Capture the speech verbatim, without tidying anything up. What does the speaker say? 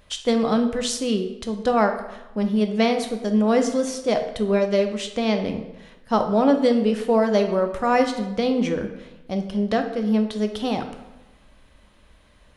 them unperceived, till dark, when he advanced with a noiseless step to where they were standing, caught one of them before they were apprised of danger, and conducted him to the camp.